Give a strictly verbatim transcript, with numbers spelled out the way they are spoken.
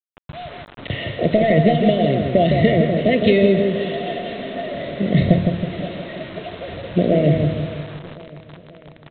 Sorry, it's not mine, but thank you.